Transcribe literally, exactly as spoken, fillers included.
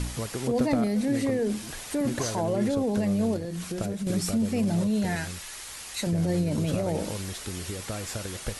我我感觉就是就是跑了之后，我感觉我的比如说什么心肺能力啊什么的也没有